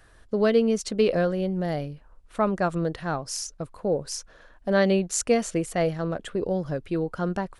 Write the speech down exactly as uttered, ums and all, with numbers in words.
The wedding is to be early in May, from Government House, of course, and I need scarcely say how much we all hope you will come back